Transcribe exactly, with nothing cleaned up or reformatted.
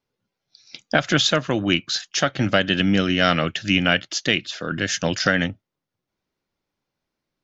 After several weeks, Chuck invited Emiliano to the United States for additional training.